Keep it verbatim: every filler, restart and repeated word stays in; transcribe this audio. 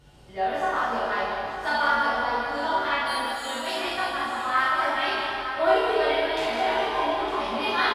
เดี๋ยวสปาเกี่ยวอะไรสปาเกี่ยวอะไรคือต้องการเงินไม่ให้ต้องการสปาเข้าใจไหมโอ้ยมีอะไรไม่ใช่ไม่ใช่ไม่ใช่ไม่ได้มั้ย